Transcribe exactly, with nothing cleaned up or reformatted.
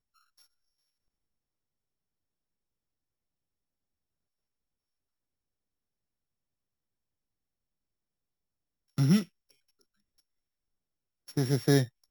Ujú. Sí, sí, sí.